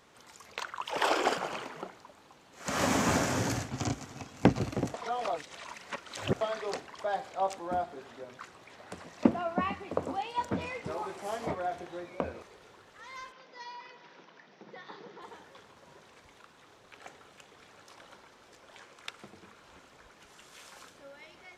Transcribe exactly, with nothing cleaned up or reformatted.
Go back up the rapids again. The rapids way up there? No, the tiny rapids right there.